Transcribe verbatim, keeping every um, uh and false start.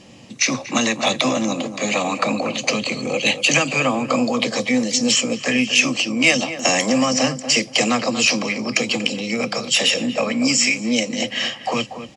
쭉 말레 바도하는 것도 별하고 강고도 조디고래. 지난 별하고 강고도 가디는 진짜 수배들이 쭉 힘내라. 아, 니마다 제 견나감도 좀 보이고 저 겸들 이유가 가도 자신은 나와 니스 니네 곧